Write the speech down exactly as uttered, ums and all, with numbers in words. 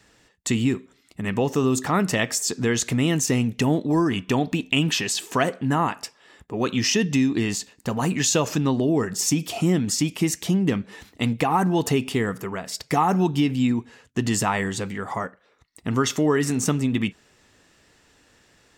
to you. And in both of those contexts, there's commands saying, don't worry, don't be anxious, fret not. But what you should do is delight yourself in the Lord, seek Him, seek His kingdom, and God will take care of the rest. God will give you the desires of your heart. And verse four isn't something to be